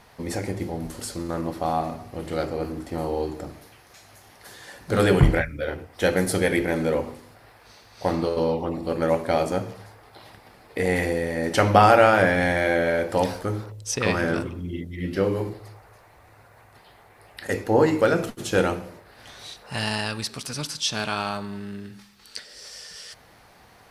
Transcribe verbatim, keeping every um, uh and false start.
mi sa che tipo forse un anno fa ho giocato per l'ultima volta. Però devo riprendere, cioè penso che riprenderò quando, quando tornerò a casa. E Ciambara è top Sì, come mini- minigioco. E poi quale altro c'era? eh, Wii Sport Resort c'era... mm,